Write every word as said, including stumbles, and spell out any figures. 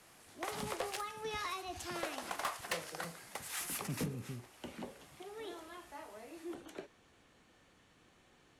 We're going to do one wheel at a time. Wait. No, not that way.